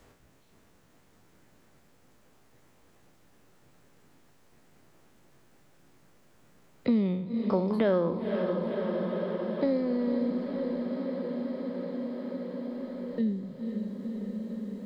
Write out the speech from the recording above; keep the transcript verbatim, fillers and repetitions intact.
Ừ, cũng được. Ừ. Ừ.